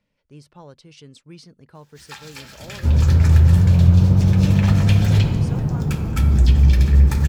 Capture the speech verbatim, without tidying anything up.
These politicians recently called for civilians all around. So far,